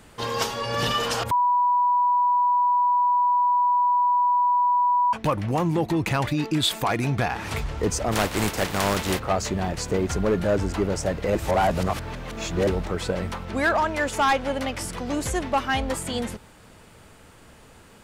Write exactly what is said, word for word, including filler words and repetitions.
But one local county is fighting back. It's unlike any technology across the United States, and what it does is give us that F-Lab per se. We're on your side with an exclusive behind the scenes